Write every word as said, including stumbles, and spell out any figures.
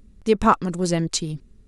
The apartment was empty.